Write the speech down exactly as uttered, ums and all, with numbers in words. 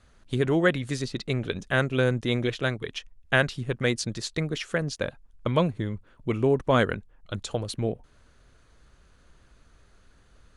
He had already visited England and learned the English language, and he had made some distinguished friends there, among whom were Lord Byron and Thomas More.